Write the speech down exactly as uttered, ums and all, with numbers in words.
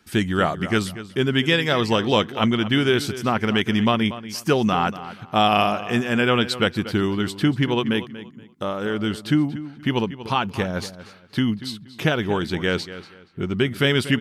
figure out, because in the beginning I was like, look, I'm going to do this. It's not going to make any money. Still not. Uh, and, and I don't expect it to. There's two people that make, uh, there's two people that podcast, two categories, I guess. They're the big famous people